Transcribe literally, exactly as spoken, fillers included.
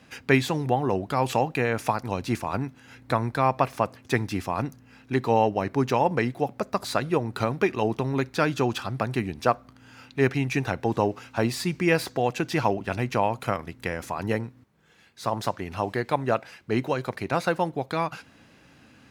被送往勞教所嘅法外之犯，更加不乏政治犯。呢個違背咗美國不得使用強迫勞動力製造產品嘅原則。呢一篇專題報導喺 C B S 播出之後，引起咗強烈嘅反應。三十年後嘅今日，美國以及其他西方國家